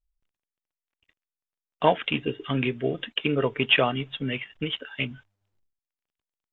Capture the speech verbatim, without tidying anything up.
Auf dieses Angebot ging Rocchigiani zunächst nicht ein.